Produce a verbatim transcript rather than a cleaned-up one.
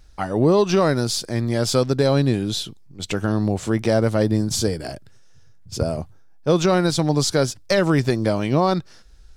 I will join us, and yes, of the Daily News. Mister Kern will freak out if I didn't say that. So he'll join us, and we'll discuss everything going on.